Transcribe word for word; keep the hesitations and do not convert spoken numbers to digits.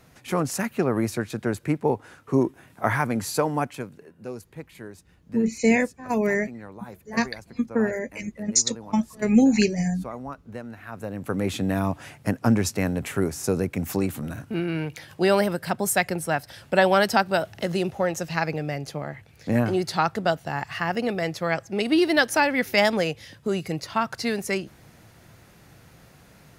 Shown secular research that there's people who are having so much of those pictures that with their power, their life, Black Emperor intends to conquer movie land. So I want them to have that information now and understand the truth so they can flee from that. Mm. We only have a couple seconds left, but I want to talk about the importance of having a mentor. Yeah. And you talk about that, having a mentor, maybe even outside of your family, who you can talk to and say,